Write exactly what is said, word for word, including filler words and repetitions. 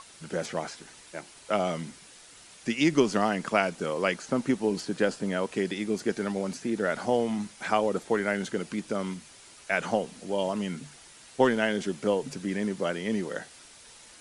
the best roster. Yeah. Um, the Eagles are ironclad, though. Like, some people are suggesting, okay, the Eagles get the number one seed or at home. How are the forty-niners going to beat them at home? Well, I mean, forty-niners are built to beat anybody anywhere.